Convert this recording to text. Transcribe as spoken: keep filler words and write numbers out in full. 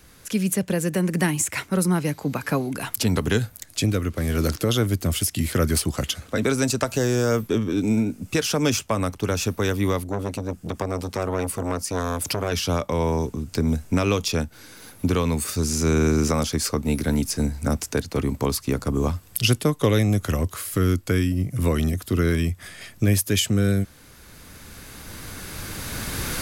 Wiceprezydent Gdańska. Rozmawia Kuba Kaługa. Dzień dobry. Dzień dobry, panie redaktorze. Witam wszystkich radiosłuchaczy. Panie prezydencie, taka e, pierwsza myśl pana, która się pojawiła w głowie, kiedy do pana dotarła informacja wczorajsza o tym nalocie dronów z, za naszej wschodniej granicy nad terytorium Polski, jaka była? Że to kolejny krok w tej wojnie, której no, jesteśmy